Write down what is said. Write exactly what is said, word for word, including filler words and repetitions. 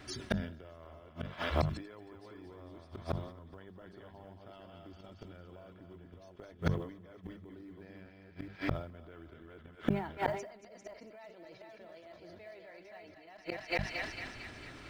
and uh, be able to uh, bring it back to your hometown and do something that a lot of people didn't expect, but we, we believe in. Uh, meant everything, right? Yeah. yeah. It's, it's, it's, congratulations, really. It's very, very exciting. Yes, yes, yes, yes.